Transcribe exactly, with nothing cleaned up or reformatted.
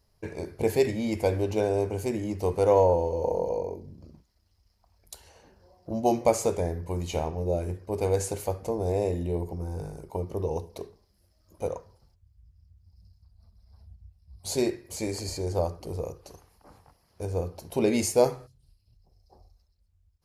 eh, preferita, il mio genere preferito, però un buon passatempo, diciamo, dai. Poteva essere fatto meglio come, come prodotto, però. Sì, sì, sì, sì, esatto, esatto. Esatto. Tu l'hai vista?